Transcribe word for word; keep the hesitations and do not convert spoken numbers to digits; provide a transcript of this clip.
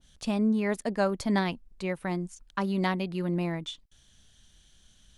Ten years ago tonight, dear friends, I united you in marriage.